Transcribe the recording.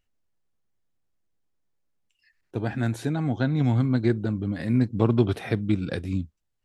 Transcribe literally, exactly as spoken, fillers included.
طب احنا نسينا مغني مهم جدا بما انك برضو بتحبي القديم.